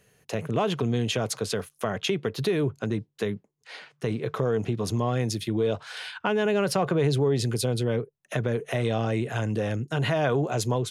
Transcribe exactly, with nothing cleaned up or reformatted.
technological moonshots because they're far cheaper to do, and they they they occur in people's minds, if you will. And then I'm going to talk about his worries and concerns about about A I and um, and how, as most